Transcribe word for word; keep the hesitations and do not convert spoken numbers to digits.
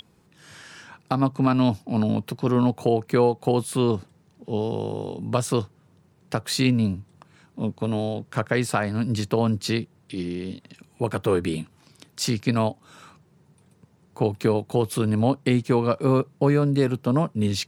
天熊のあのところの公共交通バスタクシー人このかかい祭の自動んち若とい便地域の公共交通にも影響が及んでいるとの認識